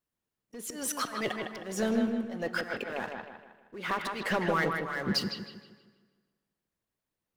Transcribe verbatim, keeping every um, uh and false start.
This is climate activism in the current era. We have to become more informed.